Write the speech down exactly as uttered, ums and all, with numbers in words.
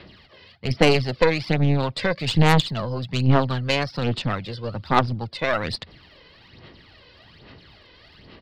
They say it's a thirty-seven-year-old Turkish national who's being held on manslaughter charges with a possible terrorist.